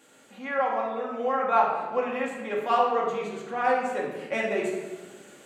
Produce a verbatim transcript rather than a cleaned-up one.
Here I want to learn more about what it is to be a follower of Jesus Christ, and, and they